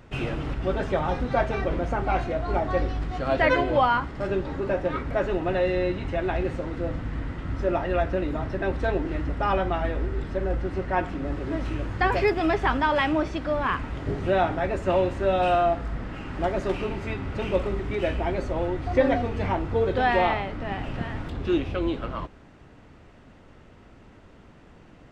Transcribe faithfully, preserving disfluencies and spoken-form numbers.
我的小孩都在中国里面上大学，不来这里。小孩在中国啊？在这里不在这里，但是我们来以前来的时候是是来就来这里了。现在现在我们年纪大了嘛，现在就是干几年就没去了。当时怎么想到来墨西哥啊？是啊，那个时候是那个时候工资中国工资低的，那个时候现在工资很高的中国。对对对。这里生意很好。